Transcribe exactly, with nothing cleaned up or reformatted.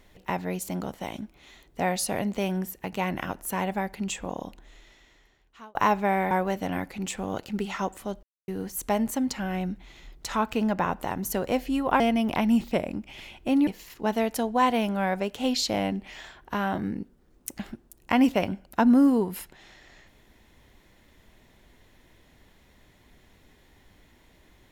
every single thing. There are certain things, again, outside of our control. However, are within our control, it can be helpful to spend some time talking about them. So if you are planning anything in your life, whether it's a wedding or a vacation, um, anything, a move,